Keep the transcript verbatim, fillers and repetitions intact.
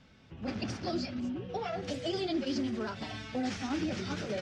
With explosions, or an alien invasion in Morocco, or a zombie apocalypse.